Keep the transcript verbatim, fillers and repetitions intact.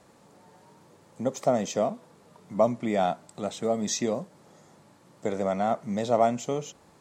No obstant això, va ampliar la seva missió per demanar més avanços